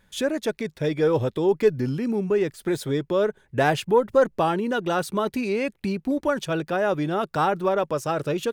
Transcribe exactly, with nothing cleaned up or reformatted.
આશ્ચર્યચકિત થઈ ગયો હતો કે દિલ્હી મુંબઈ એક્સપ્રેસ વે પર ડેશબોર્ડ પર પાણીના ગ્લાસમાંથી એક ટીપું પણ છલકાયા વિના કાર દ્વારા પસાર થઈ શકે!